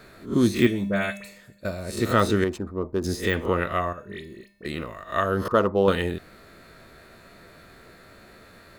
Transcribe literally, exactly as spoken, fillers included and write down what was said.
who's giving back uh, to conservation from a business standpoint are, you know, are incredible and